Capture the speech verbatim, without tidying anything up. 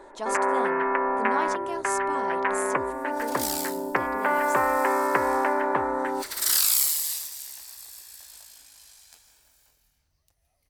Just then, the nightingale spied a silvery gleam among the dead leaves.